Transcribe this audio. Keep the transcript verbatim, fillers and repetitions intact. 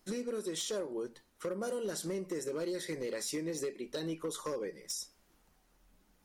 Libros de Sherwood formaron las mentes de varias generaciones de británicos jóvenes.